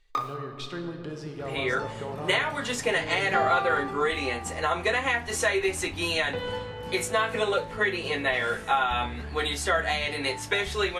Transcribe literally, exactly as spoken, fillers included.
I know you're extremely busy. You got here. A lot of stuff going on. Now we're just going to add our other ingredients, and I'm going to have to say this again. It's not going to look pretty in there um, when you start adding it, especially when